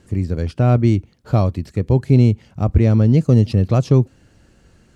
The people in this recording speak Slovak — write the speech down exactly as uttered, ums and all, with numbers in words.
Krízové štáby, chaotické pokyny a priame nekonečné tlačovky